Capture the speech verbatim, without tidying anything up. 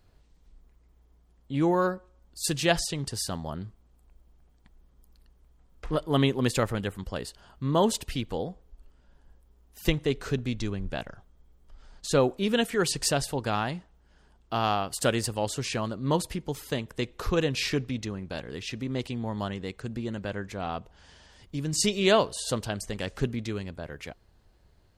you're suggesting to someone, let, let me let me start from a different place. Most people think they could be doing better. So even if you're a successful guy, uh, studies have also shown that most people think they could and should be doing better. They should be making more money. They could be in a better job. Even C E Os sometimes think I could be doing a better job.